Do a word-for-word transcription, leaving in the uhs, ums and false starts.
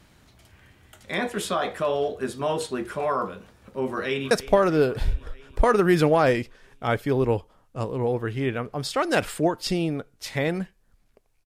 Anthracite coal is mostly carbon, over eighty. That's part of the part of the reason why I feel a little a little overheated. I'm, I'm starting that fourteen ten